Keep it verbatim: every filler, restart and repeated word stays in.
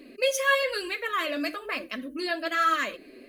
ไม่ใช่มึงไม่เป็นไรเราไม่ต้องแบ่งกันทุกเรื่องก็ได้